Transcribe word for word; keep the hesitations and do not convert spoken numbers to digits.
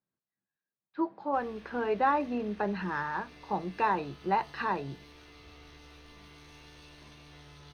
ทุกคนเคยได้ยินปัญหาของไก่และไข่